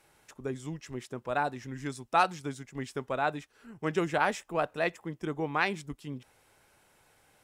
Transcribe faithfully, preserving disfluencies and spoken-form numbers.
das últimas temporadas, nos resultados das últimas temporadas, onde eu já acho que o Atlético entregou mais do que